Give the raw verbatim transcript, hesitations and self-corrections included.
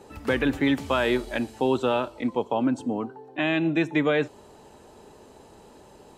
Battlefield five and Forza in performance mode, and this device